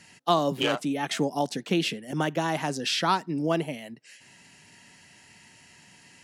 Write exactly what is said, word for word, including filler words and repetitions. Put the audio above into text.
of yeah. like the actual altercation. And my guy has a shot in one hand